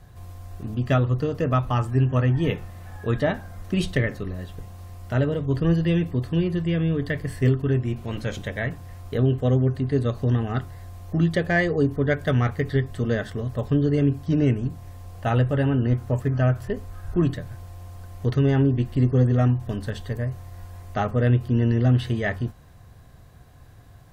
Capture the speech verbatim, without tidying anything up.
বিকাল হতে হতে বা পাঁচ দিন পরে গিয়ে ওইটা ত্রিশ টাকায় চলে আসবে। তাহলে পরে প্রথমে যদি আমি প্রথমেই যদি আমি ওইটাকে সেল করে দিই পঞ্চাশ টাকায় এবং পরবর্তীতে যখন আমার কুড়ি টাকায় ওই প্রোডাক্টটা মার্কেট রেট চলে আসলো তখন যদি আমি কিনে নিই তাহলে পরে আমার নেট প্রফিট দাঁড়াচ্ছে কুড়ি টাকা। প্রথমে আমি বিক্রি করে দিলাম পঞ্চাশ টাকায়, তারপরে আমি কিনে নিলাম সেই একই